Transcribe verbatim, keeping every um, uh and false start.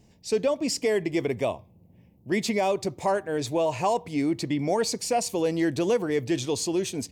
So don't be scared to give it a go. Reaching out to partners will help you to be more successful in your delivery of digital solutions.